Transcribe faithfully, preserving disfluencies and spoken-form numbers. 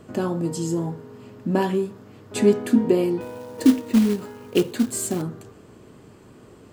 en me disant « Marie, tu es toute belle, toute pure et toute sainte. »